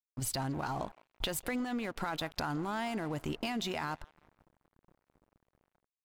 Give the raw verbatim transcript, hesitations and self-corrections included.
done well. Just bring them your project online or with the Angie app,